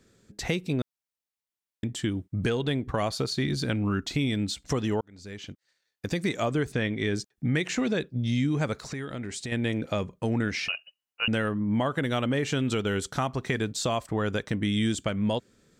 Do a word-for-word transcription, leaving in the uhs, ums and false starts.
taking into building processes and routines for the organization. I think the other thing is make sure that you have a clear understanding of ownership. There are marketing automations or there's complicated software that can be used by multiple